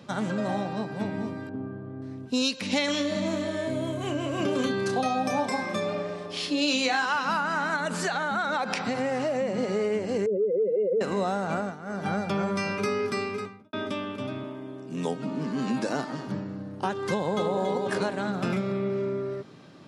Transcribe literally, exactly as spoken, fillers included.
の意見と冷や酒は飲んだ後から